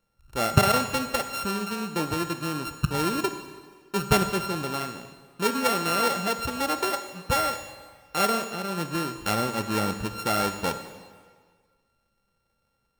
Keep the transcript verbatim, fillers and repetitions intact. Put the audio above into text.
But, but I don't think that changing the way the game is played is beneficial in the long run. Maybe I know it helps a little bit, but I don't I don't agree. I don't agree on the pitch size, but